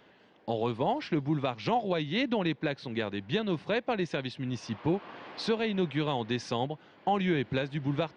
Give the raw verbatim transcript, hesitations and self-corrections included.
En revanche, le boulevard Jean Royer, dont les plaques sont gardées bien au frais par les services municipaux, serait inauguré en décembre en lieu et place du boulevard